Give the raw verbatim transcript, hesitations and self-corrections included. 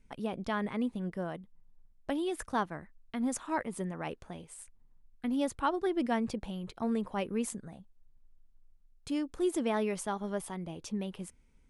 yet done anything good. But he is clever, and his heart is in the right place, and he has probably begun to paint only quite recently. Do please avail yourself of a Sunday to make his